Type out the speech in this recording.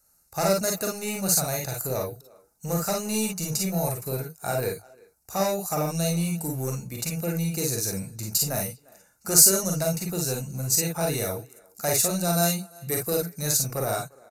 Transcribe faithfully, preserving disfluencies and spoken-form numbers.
भारतनाट्यमनि मोसानाय थाखोआव मोखांनि दिन्थिमहरफोर आरो फाव खालामनायनि गुबुन बिथिंफोरनि गेजेरजों दिन्थिनाय गोसो मोन्दांथिफोरजों मोनसे फारियाव गायसनजानाय बेफोर नेरसोनफोरा